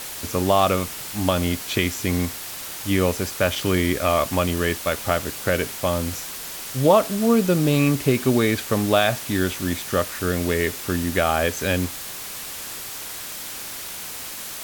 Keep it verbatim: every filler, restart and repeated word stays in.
There's a lot of money chasing yields, especially uh, money raised by private credit funds. What were the main takeaways from last year's restructuring wave for you guys? And